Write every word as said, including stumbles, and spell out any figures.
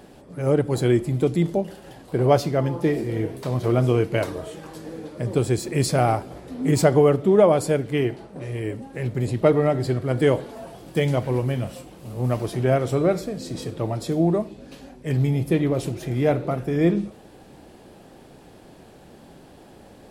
Roedores puede ser de distinto tipo, pero básicamente eh, estamos hablando de perros. Entonces, esa, esa cobertura va a hacer que eh, el principal problema que se nos planteó tenga por lo menos una posibilidad de resolverse, si se toma el seguro. El Ministerio va a subsidiar parte de él.